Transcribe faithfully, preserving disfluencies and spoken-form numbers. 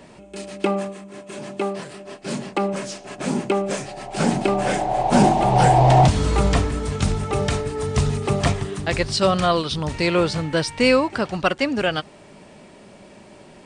Aquests són els Nautilus d'estiu que compartim durant